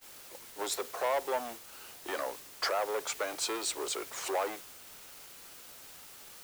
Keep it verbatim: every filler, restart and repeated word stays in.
Was the problem, you know, travel expenses? Was it flight?